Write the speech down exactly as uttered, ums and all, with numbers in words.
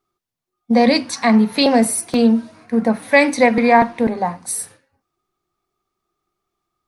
The rich and the famous came to the French Riviera to relax.